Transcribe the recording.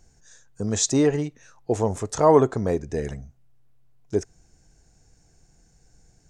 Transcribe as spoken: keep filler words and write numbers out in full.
een mysterie of een vertrouwelijke mededeling. Dit